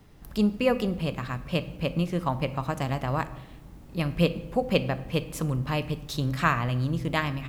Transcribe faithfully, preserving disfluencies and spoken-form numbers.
กินเปรี้ยวกินเผ็ดอะค่ะเผ็ดเผ็ดนี่คือของเผ็ดพอเข้าใจแล้วแต่ว่าอย่างเผ็ดพวกเผ็ดแบบเผ็ดสมุนไพรเผ็ดขิงข่าอะไรอย่างนี้นี่คือได้ไหม